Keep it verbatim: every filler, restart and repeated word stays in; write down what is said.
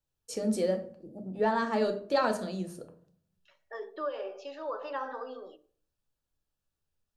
情节原来还有第二层意思。呃，对，其实我非常同意你